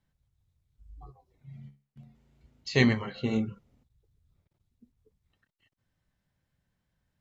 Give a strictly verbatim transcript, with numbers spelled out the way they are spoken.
Sí, me imagino.